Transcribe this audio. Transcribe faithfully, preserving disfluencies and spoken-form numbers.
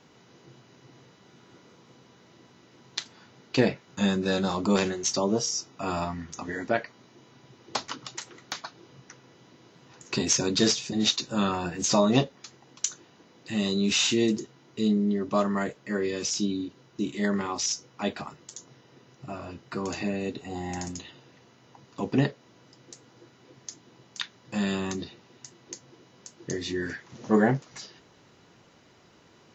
Okay, and then I'll go ahead and install this. Um, I'll be right back. Okay, so I just finished uh, installing it, and you should, in your bottom right area, see the AirMouse icon. Uh, go ahead and open it, and there's your program.